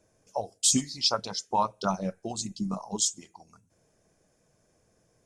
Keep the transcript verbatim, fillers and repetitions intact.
Auch psychisch hat der Sport daher positive Auswirkungen.